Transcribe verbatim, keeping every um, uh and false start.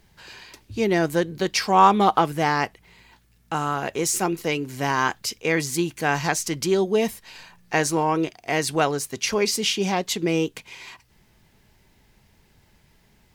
You know, the, the trauma of that uh, is something that Erzika has to deal with, as long as well as the choices she had to make.